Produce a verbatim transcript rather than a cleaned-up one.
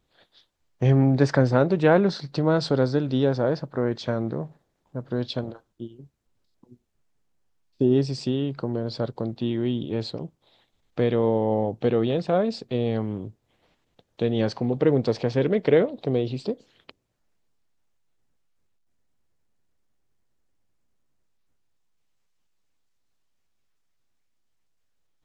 Em, descansando ya en las últimas horas del día, ¿sabes? Aprovechando, aprovechando. Y sí, sí, sí, conversar contigo y eso. Pero, pero bien, ¿sabes? Em, tenías como preguntas que hacerme, creo, que me dijiste.